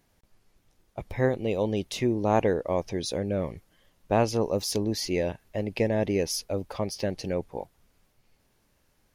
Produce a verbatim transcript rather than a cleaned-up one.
Apparently only two latter authors are known: Basil of Seleucia and Gennadius of Constantinople.